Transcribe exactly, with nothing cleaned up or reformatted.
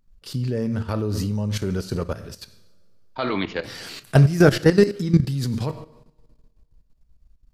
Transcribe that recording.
Keylane. Hallo Simon, schön, dass du dabei bist. Hallo Michael. An dieser Stelle in diesem Podcast